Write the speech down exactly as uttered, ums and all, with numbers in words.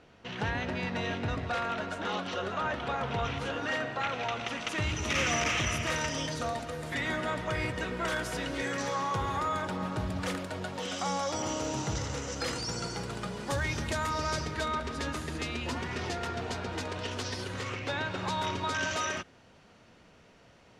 Hanging in the balance, not the life I want to live. I want to take it all, stand tall. Fear I weighed the person you are. Oh, break out, I've got to see. Spent all my life.